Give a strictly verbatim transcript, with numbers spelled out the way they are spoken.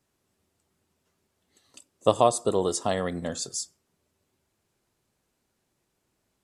The hospital is hiring nurses.